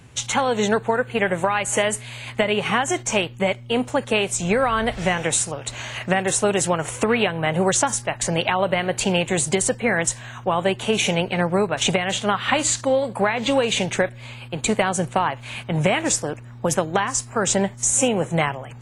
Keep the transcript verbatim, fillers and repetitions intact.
Television reporter Peter de Vries says that he has a tape that implicates Joran van der Sloot. Van der Sloot is one of three young men who were suspects in the Alabama teenager's disappearance while vacationing in Aruba. She vanished on a high school graduation trip in two thousand five, and van der Sloot was the last person seen with Natalie.